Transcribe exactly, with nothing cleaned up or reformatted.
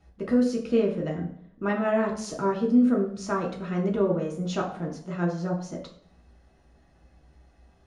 The coast is clear for them. My Marats are hidden from sight behind the doorways and shop fronts of the houses opposite.